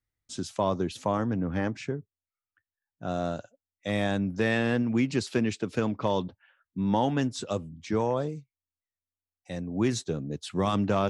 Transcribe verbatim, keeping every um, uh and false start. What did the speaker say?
his father's farm in New Hampshire. Uh, and then we just finished a film called Moments of Joy and Wisdom. It's Ram Dass